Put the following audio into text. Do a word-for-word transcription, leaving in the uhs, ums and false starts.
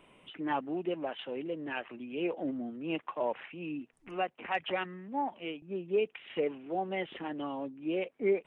نبود وسایل نقلیه عمومی کافی و تجمع یک سوم صنایع